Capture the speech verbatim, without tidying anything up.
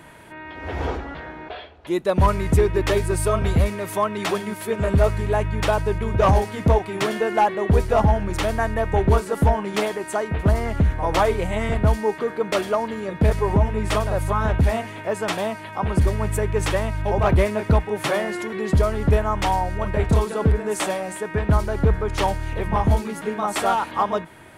Get that money till the days are sunny. Ain't it funny when you feeling lucky like you about to do the hokey pokey? Win the lotto with the homies, man, I never was a phony. Had a tight plan, my right hand, no more cooking bologna and pepperonis on that frying pan. As a man, I must go and take a stand. Hope I gain a couple fans through this journey that I'm on. One day toes up in the sand, sipping on that good Patron. If my homies leave my side, I'ma